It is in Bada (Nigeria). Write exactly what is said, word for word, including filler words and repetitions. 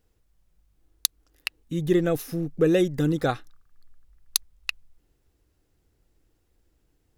Igirena fu kpelai danika.